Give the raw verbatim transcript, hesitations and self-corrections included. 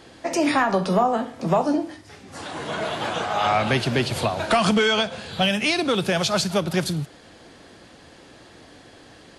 dertien graden op de Wadden. Wadden. Ah, een beetje, een beetje flauw. Kan gebeuren, maar in een eerder bulletin was als dit wat betreft...